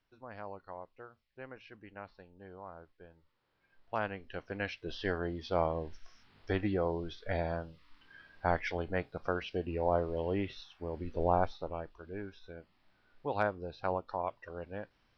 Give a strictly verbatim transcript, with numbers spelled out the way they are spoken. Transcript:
This is my helicopter. The image should be nothing new. I've been planning to finish the series of videos and actually make the first video I release will be the last that I produce, and we'll have this helicopter in it.